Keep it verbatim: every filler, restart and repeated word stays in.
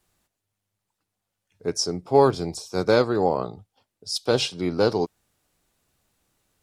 It's important that everyone, especially little